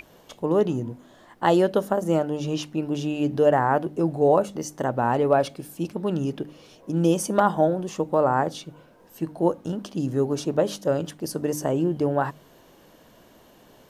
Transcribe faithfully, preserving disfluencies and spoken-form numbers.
colorido. Aí eu tô fazendo uns respingos de dourado. Eu gosto desse trabalho, eu acho que fica bonito. E nesse marrom do chocolate ficou incrível. Eu gostei bastante, porque sobressaiu, deu um ar...